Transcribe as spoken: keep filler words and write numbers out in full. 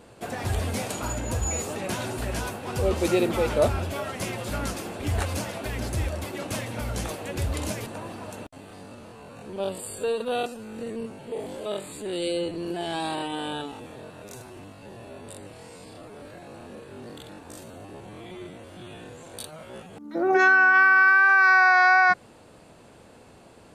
Puoi vedere in questo? Masarap din po kasi na